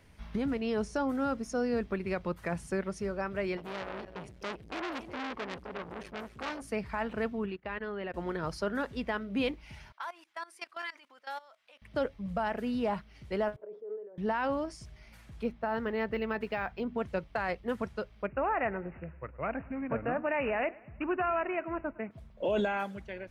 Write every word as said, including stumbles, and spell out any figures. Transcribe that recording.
Bienvenidos a un nuevo episodio del Política Podcast. Soy Rocío Gambra y el día de hoy estoy en el estreno con Arturo Bushman, concejal republicano de la comuna de Osorno, y también a distancia con el diputado Héctor Barría de la región de los Lagos, que está de manera telemática en Puerto Octave, no, Puerto, Puerto Vara, no sé si. Puerto Vara, creo que era, Puerto Vara, ¿no? Por ahí. A ver, diputado Barría, ¿cómo está usted? Hola, muchas gracias